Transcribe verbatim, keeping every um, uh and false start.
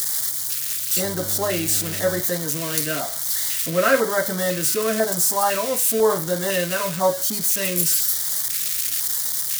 into place when everything is lined up. And what I would recommend is go ahead and slide all four of them in. That'll help keep things